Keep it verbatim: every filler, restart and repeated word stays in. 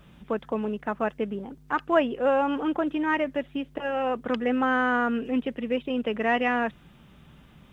pot comunica foarte bine. Apoi, în continuare persistă problema în ce privește integrarea